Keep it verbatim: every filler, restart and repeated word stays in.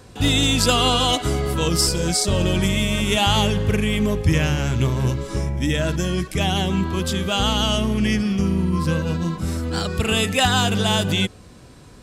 Fosse solo lì al primo piano, via del campo ci va un illuso a pregarla di